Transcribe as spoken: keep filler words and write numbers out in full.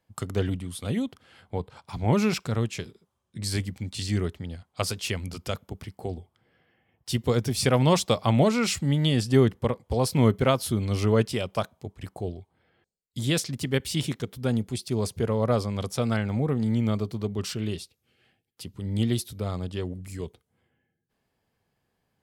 когда люди узнают, вот, а можешь, короче, загипнотизировать меня? А зачем? Да так, по приколу. Типа, это все равно, что, а можешь мне сделать полостную операцию на животе, а так, по приколу? Если тебя психика туда не пустила с первого раза на рациональном уровне, не надо туда больше лезть. Типа, не лезь туда, она тебя убьет.